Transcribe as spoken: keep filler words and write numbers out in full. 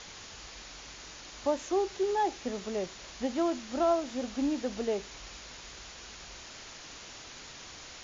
Пошел ты нахер, блядь. доделать браузер, гнида, блядь.